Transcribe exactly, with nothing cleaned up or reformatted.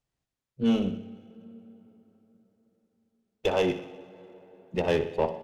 إمم. دي حقيقة، دي حقيقة صح.